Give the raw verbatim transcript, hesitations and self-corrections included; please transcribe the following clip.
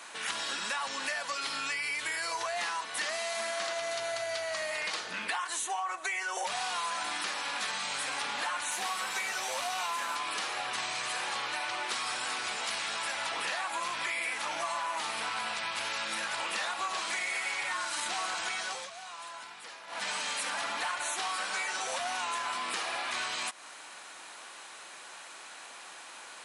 And I will never leave you empty. And I just wanna be the one. And I just wanna be the one. I'll never be the one. I'll never be. I just wanna be the one. And I just wanna be the one.